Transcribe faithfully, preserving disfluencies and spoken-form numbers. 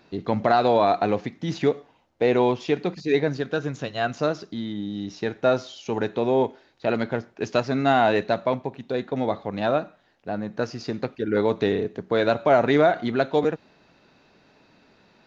eh, comprado a, a lo ficticio, pero cierto que sí dejan ciertas enseñanzas y ciertas, sobre todo, si a lo mejor estás en una etapa un poquito ahí como bajoneada, la neta sí siento que luego te, te puede dar para arriba y Black Cover